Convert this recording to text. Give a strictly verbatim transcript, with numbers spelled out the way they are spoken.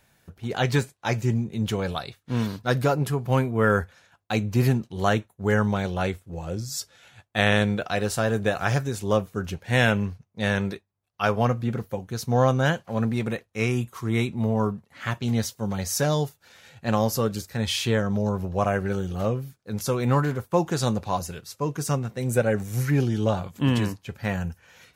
I just, I didn't enjoy life. Mm. I'd gotten to a point where I didn't like where my life was. And I decided that I have this love for Japan and I want to be able to focus more on that. I want to be able to, A, create more happiness for myself and also just kind of share more of what I really love. And so in order to focus on the positives, focus on the things that I really love, which mm. is Japan,